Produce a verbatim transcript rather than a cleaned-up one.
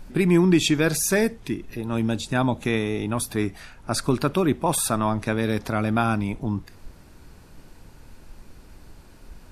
Primi undici versetti, e noi immaginiamo che i nostri ascoltatori possano anche avere tra le mani un